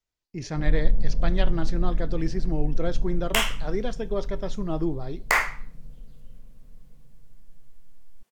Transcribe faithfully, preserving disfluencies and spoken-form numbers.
Izan ere, Espainiar nazional-katolizismo ultraeskuindarrak adierazteko askatasuna du bai.